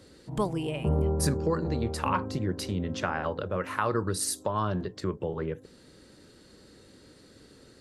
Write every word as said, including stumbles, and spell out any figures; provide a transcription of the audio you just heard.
Bullying. It's important that you talk to your teen and child about how to respond to a bully if